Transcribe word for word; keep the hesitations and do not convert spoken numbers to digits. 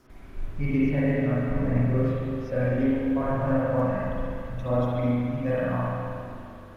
He decided not to negotiate severely on her opponent, George P. Miller.